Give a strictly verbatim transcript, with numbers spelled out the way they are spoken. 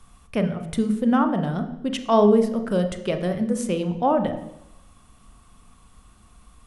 of two phenomena which always occur together in the same order.